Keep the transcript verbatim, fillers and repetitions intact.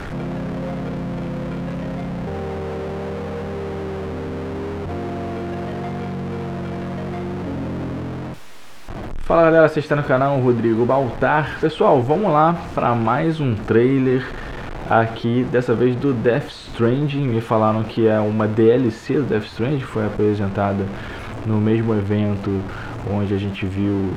Fala galera, você está no canal Rodrigo Baltar. Pessoal, vamos lá para mais um trailer aqui, dessa vez do Death Stranding. Me falaram que é uma D L C do Death Stranding, foi apresentada no mesmo evento onde a gente viu